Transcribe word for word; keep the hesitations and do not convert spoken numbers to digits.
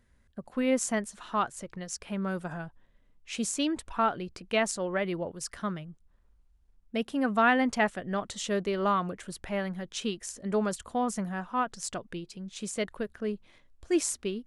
A queer sense of heartsickness came over her. She seemed partly to guess already what was coming. Making a violent effort not to show the alarm which was paling her cheeks and almost causing her heart to stop beating, she said quickly, "Please speak.